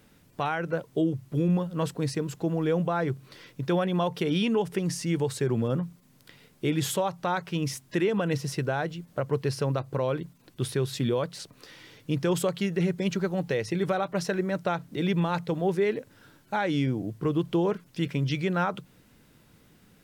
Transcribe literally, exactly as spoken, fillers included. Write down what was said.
parda ou puma, nós conhecemos como leão-baio. Então, um animal que é inofensivo ao ser humano, ele só ataca em extrema necessidade para a proteção da prole, dos seus filhotes. Então, só que, de repente, o que acontece? Ele vai lá para se alimentar, ele mata uma ovelha, aí o produtor fica indignado,